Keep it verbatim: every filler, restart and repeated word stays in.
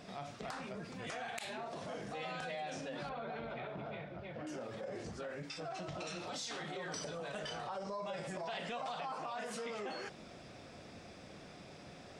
Yeah. Fantastic. No, no, we can't. We can't. We can't. Okay, sorry. I wish you were here. I love that song. I know. I really.